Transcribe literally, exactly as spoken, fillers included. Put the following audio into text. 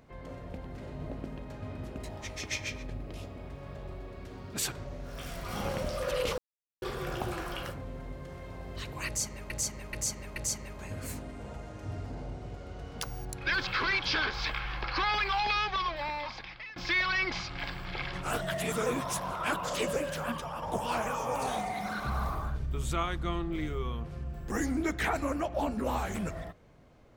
Listen. Like rats in the rats in the rats in the rats in the roof. There's creatures crawling all over the walls and ceilings. Activate! Activate and acquire! The Zygon Lure. Bring the cannon online.